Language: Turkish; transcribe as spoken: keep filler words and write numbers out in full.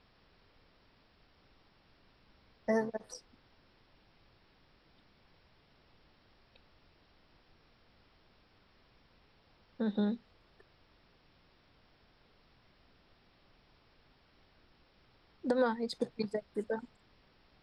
Evet. Hı hı. Değil mi? Hiç bitmeyecek gibi.